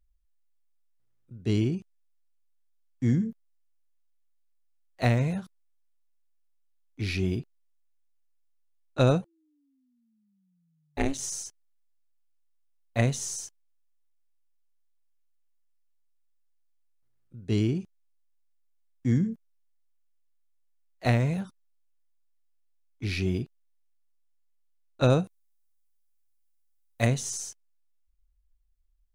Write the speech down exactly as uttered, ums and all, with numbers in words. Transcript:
B U R G E S S B U R G E S